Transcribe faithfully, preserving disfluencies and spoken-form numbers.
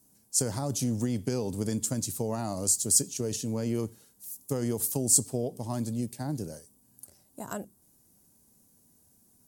So how do you rebuild within twenty-four hours to a situation where you throw your full support behind a new candidate? Yeah, and